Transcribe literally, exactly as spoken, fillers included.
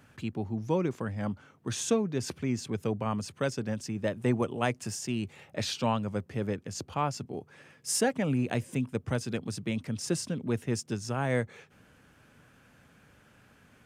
People who voted for him were so displeased with Obama's presidency that they would like to see as strong of a pivot as possible. Secondly, I think the president was being consistent with his desire